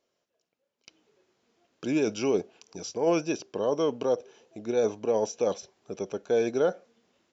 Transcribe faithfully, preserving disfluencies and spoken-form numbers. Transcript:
привет джой я снова здесь правда брат играет в brawl stars это такая игра